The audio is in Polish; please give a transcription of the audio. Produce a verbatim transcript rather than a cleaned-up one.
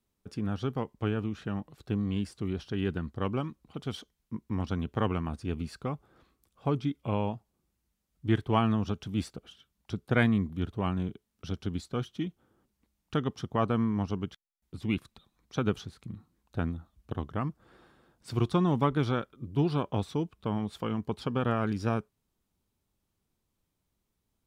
Na żywo pojawił się w tym miejscu jeszcze jeden problem, chociaż może nie problem, a zjawisko. Chodzi o wirtualną rzeczywistość, czy trening wirtualnej rzeczywistości, czego przykładem może być Zwift. Przede wszystkim ten program. Zwrócono uwagę, że dużo osób tą swoją potrzebę realizacji